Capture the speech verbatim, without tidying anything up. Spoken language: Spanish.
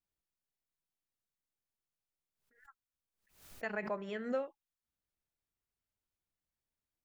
Te recomiendo